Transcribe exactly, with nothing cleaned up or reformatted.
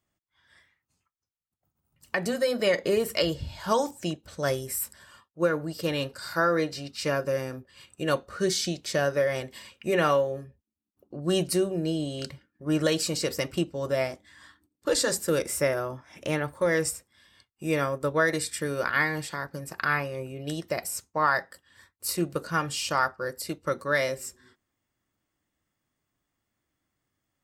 I do think there is a healthy place where we can encourage each other and, you know, push each other. And, you know, we do need relationships and people that push us to excel. And of course, you know, the word is true. Iron sharpens iron. You need that spark to become sharper, to progress.